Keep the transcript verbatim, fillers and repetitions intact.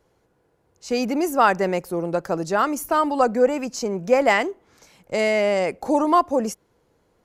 Şehidimiz var demek zorunda kalacağım. İstanbul'a görev için gelen e, koruma polisi